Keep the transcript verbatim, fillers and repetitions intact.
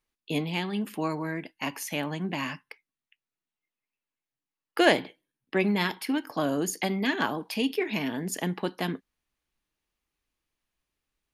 Inhaling forward, exhaling back. Good. Bring that to a close, and now take your hands and put them